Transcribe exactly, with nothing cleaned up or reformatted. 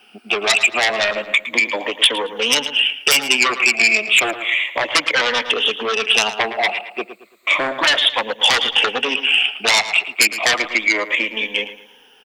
the rest of Northern Ireland, we voted to remain in the European Union. So I think Ireland is a great example of the progress and the positivity that being part of the European Union